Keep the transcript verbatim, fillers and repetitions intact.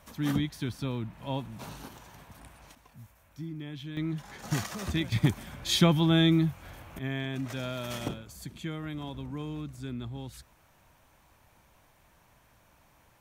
three weeks or so, all de-neiging, take, shoveling, and uh, securing all the roads and the whole